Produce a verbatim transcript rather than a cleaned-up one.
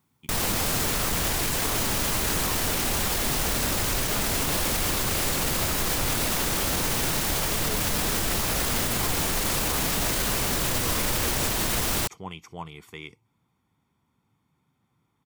twenty twenty if they